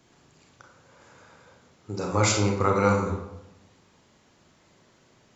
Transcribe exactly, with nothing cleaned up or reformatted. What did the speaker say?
домашние программы